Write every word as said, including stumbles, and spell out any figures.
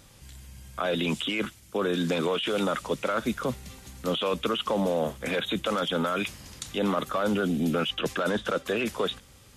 a delinquir por el negocio del narcotráfico. Nosotros como Ejército Nacional y enmarcado en nuestro plan estratégico